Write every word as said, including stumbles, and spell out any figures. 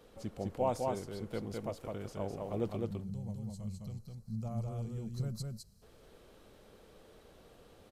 pompoase, suntem în spatele sau alături. Dar eu cred